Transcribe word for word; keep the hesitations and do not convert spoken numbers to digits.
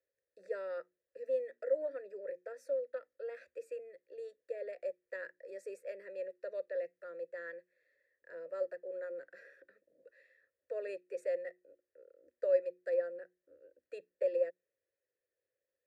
Ja hyvin ruohonjuuritasolta lähtisin liikkeelle, että, ja siis enhän minä nyt tavoittelekaan mitään ä, valtakunnan poliittisen toimittajan titteliä.